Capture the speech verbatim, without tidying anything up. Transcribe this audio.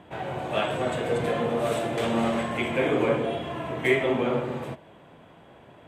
પાંચમા છઠ્ઠા સ્ટેપમાં ટીક કર્યું હોય તો પે નંબર